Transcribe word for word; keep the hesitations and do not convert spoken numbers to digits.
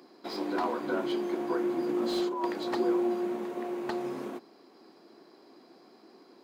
Downward dashing can break even the strongest will.